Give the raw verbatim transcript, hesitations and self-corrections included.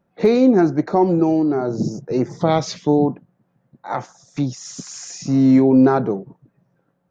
Pain has become known as a fast food aficionado.